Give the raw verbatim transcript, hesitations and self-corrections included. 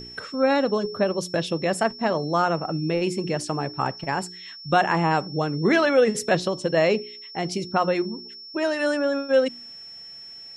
incredible, incredible special guests. I've had a lot of amazing guests on my podcast, but I have one really, really special today. And she's probably really, really, really, really